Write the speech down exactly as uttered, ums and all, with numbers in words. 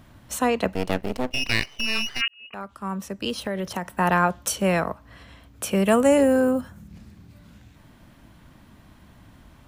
site, w w w dot com, so be sure to check that out too. Toodaloo!